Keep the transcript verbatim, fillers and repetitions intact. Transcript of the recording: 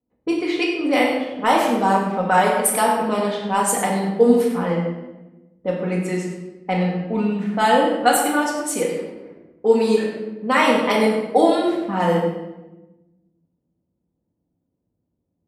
Bitte schicken Sie einen Streifenwagen vorbei, es gab in meiner Straße einen Unfall. Der Polizist: Einen Unfall? Was genau ist passiert? Omi: Nein, einen Unfall.